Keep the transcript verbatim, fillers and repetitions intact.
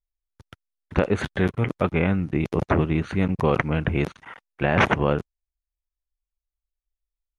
The struggle against the authoritarian government, his life's work.